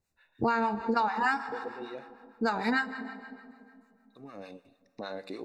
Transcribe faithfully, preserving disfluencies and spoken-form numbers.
Wow, giỏi ha, Bạn có gì á? giỏi ha. Đúng rồi, mà, kiểu